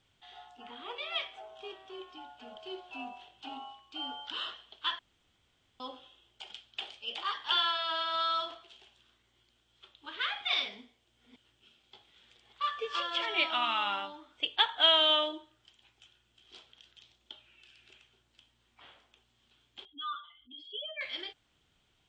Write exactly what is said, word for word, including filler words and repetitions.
You got it? Do, do, do, do, do, do, do, do. Uh-oh. Hey, uh-oh. What happened? Uh-oh. Did you turn it off? Say, uh-oh.